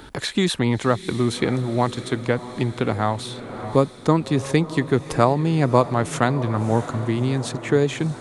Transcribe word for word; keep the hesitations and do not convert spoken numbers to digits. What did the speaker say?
Excuse me, interrupted Lucian, who wanted to get into the house. But don't you think you could tell me about my friend in a more convenient situation?